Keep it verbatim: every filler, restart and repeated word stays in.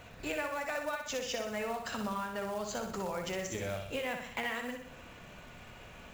You know, like I watch your show and they all come on, they're all so gorgeous. Yeah. You know, and I'm